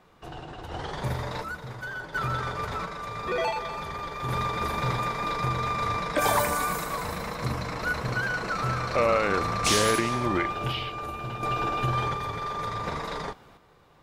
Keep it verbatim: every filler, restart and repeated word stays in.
I am getting rich.